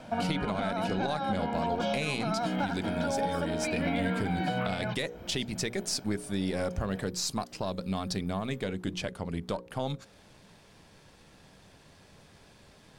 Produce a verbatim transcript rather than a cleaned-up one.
Keep an eye out if you like Melbuttle and you live in those areas, then you can uh, get cheapy tickets with the uh, promo code smut club nineteen ninety. Go to good chat comedy dot com.